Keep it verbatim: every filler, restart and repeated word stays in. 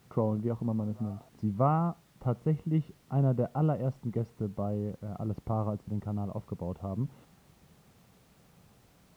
Crawl, wie auch immer man es nennt. Sie war tatsächlich einer der allerersten Gäste bei äh, Alles Paare, als wir den Kanal aufgebaut haben.